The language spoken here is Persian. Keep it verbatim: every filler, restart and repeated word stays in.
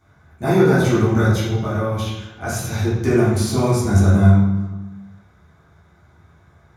نیاد از جلوم رد شو و براش از ته دلم ساز نزنم.